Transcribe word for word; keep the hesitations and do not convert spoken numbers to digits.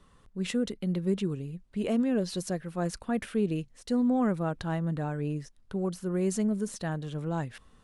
We should, individually, be emulous to sacrifice quite freely still more of our time and our ease towards the raising of the standard of life.